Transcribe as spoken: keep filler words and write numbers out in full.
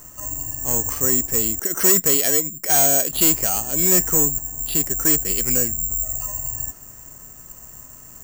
Oh, creepy. C creepy, I mean, uh, Chica. I'm gonna call Chica creepy, even though